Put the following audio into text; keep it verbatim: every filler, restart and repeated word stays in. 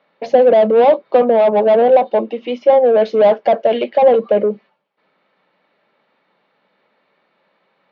Se graduó como abogado en la Pontificia Universidad Católica del Perú.